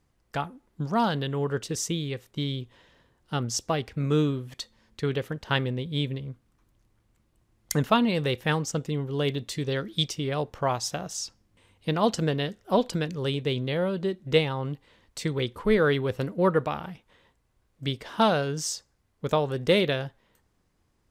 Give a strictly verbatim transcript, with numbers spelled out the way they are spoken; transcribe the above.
got run in order to see if the um, spike moved to a different time in the evening. And finally, they found something related to their E T L process. And ultimate, ultimately, they narrowed it down to a query with an order by, because with all the data,